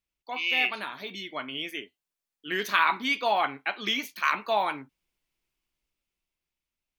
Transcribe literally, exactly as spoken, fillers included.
ก็แก้ปัญหาให้ดีกว่านี้สิหรือถามพี่ก่อน at least ถามก่อน